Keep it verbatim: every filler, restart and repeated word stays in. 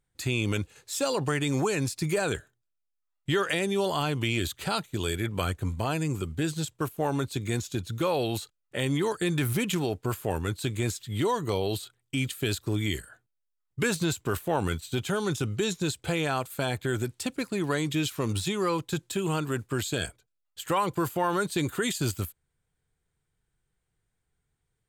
team and celebrating wins together. Your annual I B is calculated by combining the business performance against its goals and your individual performance against your goals each fiscal year. Business performance determines a business payout factor that typically ranges from zero to two hundred percent. Strong performance increases the